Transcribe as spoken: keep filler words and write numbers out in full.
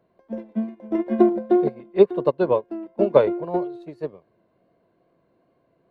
F と例えば今回この シーセブン